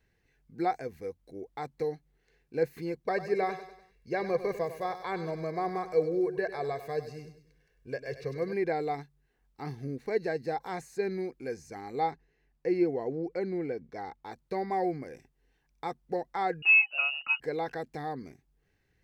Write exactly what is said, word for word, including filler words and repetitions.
blaeve ko atɔ. Le fiẽkpadzi la, yame ƒe fafa anɔ memama ewo ɖe alafa dzi. Le etsɔmemlẽɖa la, ahũ ƒe dzadza asẽ nu le zã la eye wòawu enu le ga atɔ̃ mawo me, akpɔ aɖu ke la katã me.